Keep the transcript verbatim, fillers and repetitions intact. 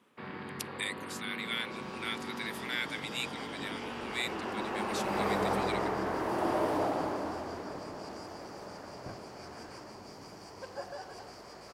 Ecco, sta arrivando un'altra telefonata, mi dicono, vediamo un momento, poi dobbiamo assolutamente chiudere.